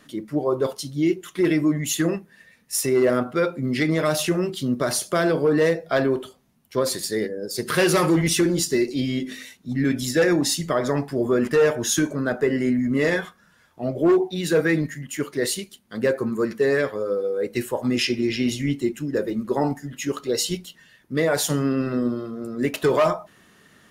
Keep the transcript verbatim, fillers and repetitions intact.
qui est pour d'Ortiguier, toutes les révolutions, c'est un peu une génération qui ne passe pas le relais à l'autre. Tu vois, c'est très involutionniste. Et, et il le disait aussi, par exemple, pour Voltaire ou ceux qu'on appelle les Lumières. En gros, ils avaient une culture classique. Un gars comme Voltaire euh, a été formé chez les Jésuites et tout. Il avait une grande culture classique. Mais à son lectorat,